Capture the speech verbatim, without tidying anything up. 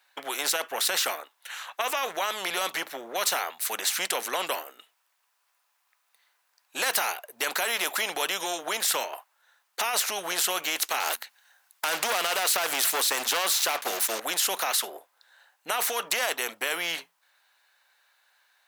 people inside procession. Over one million people watch am for the street of London. Later, dem carry the Queen body go Windsor, pass through Windsor Gate Park, and do another service for Saint John's Chapel for Windsor Castle. Now for there, dem bury